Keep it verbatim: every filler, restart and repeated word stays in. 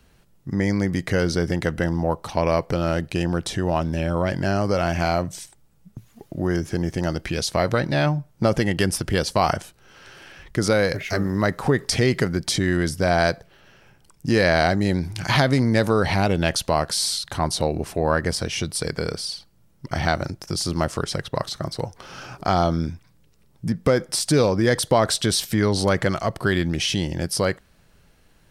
mainly because I think I've been more caught up in a game or two on there right now than I have with anything on the P S five right now. Nothing against the P S five. Because I, sure. I mean, my quick take of the two is that, yeah, I mean, having never had an Xbox console before, I guess I should say this. I haven't. This is my first Xbox console. Um, but still, the Xbox just feels like an upgraded machine. It's like,